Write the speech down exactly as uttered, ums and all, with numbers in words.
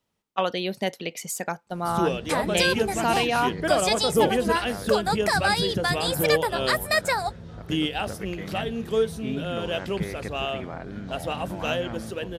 aloitin just Netflixissä katsomaan sarjaa. Die ersten kleinen Größen äh, der Clubs, das war, das war affengeil bis zum Ende.